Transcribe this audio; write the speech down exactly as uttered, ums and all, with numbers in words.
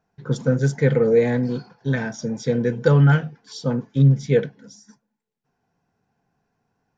Las circunstancias que rodean la ascensión de Donald son inciertas.